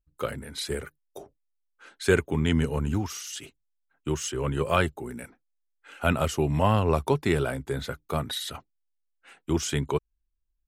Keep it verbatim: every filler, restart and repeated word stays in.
monimutkainen serkku. Serkun nimi on Jussi. Jussi on jo aikuinen. Hän asuu maalla kotieläintensä kanssa. Jussin